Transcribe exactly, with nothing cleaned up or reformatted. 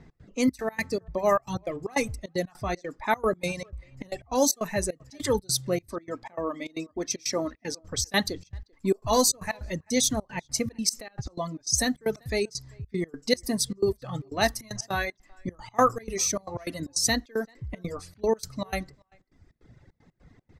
Interactive bar on the right identifies your power remaining, and it also has a digital display for your power remaining, which is shown as a percentage. You also have additional activity stats along the center of the face for your distance moved on the left hand side, your heart rate is shown right in the center, and your floors climbed